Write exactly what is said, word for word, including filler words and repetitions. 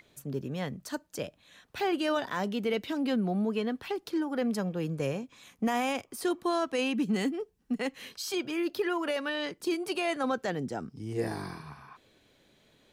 말씀드리면 첫째, 팔 개월 아기들의 평균 몸무게는 팔 킬로그램 정도인데 나의 슈퍼 베이비는 십일 킬로그램을 진지게 넘었다는 점. 이야.